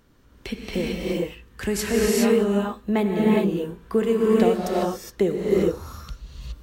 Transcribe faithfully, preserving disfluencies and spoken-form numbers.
Pupur, croeshoelio, menyw, gwrywdod, buwch.